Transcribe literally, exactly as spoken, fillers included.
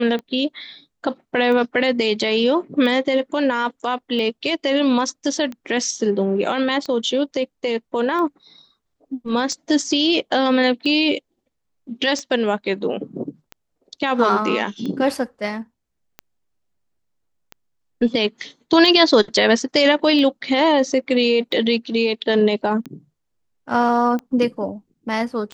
मतलब कि कपड़े वपड़े दे जाइयो, मैं तेरे को नाप वाप लेके तेरे मस्त से ड्रेस सिल दूंगी। और मैं सोच रही हूँ ते, तेरे को ना मस्त सी अ, मतलब कि ड्रेस बनवा के दूं। क्या बोलती हाँ, है? कर सकते हैं। देख, तूने क्या सोचा है वैसे? तेरा कोई लुक है ऐसे क्रिएट रिक्रिएट करने का? आ, देखो, मैं सोच